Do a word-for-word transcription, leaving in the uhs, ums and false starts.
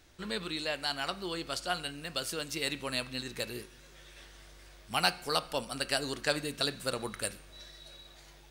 ஒன்றுமே புரியல. நான் நடந்து போய் பஸ் ஸ்டாண்ட் நின்று பஸ் வந்து ஏறி போனேன் அப்படின்னு எழுதியிருக்காரு. மனக்குழப்பம். அந்த க ஒரு கவிதை தலைப்பு வேற போட்டுக்காரு.